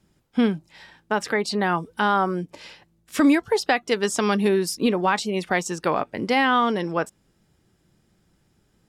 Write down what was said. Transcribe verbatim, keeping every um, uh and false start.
Hmm. That's great to know. Um, from your perspective as someone who's, you know, watching these prices go up and down and what's